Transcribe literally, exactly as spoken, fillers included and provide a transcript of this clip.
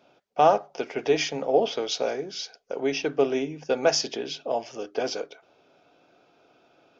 But the tradition also says that we should believe the messages of the desert.